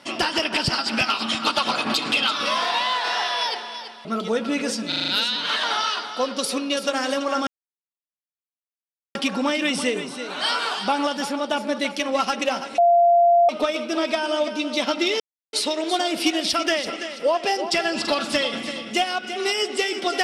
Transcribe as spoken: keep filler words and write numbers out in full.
তাদের কাছে আসবে না। কথা বলেন ঠিক কিনা? আপনারা বই পেয়ে গেছেন? কোন তো সুন্নিয়তের আলেম ওলামা কি ঘুমাই রয়েছে? বাংলাদেশের মধ্যে আপনি দেখেন ওয়াহাবিরা কয়েকদিন আগে আলাউদ্দিন জিহাদি সরমনাই ফিরের সাথে ওপেন চ্যালেঞ্জ করছে যে আপনি যেই পদে